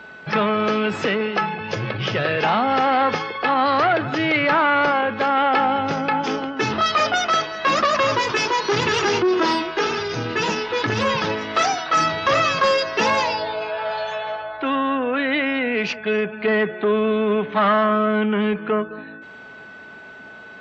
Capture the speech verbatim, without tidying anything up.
से शराब और ज़ियादा तू इश्क के तूफान को